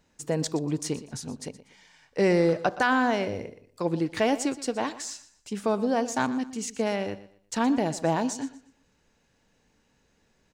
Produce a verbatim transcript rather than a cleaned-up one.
den skoleting og sådan nogle ting. Øh, og der øh, går vi lidt kreativt til værks. De får at vide alle sammen, at de skal tegne deres værelse.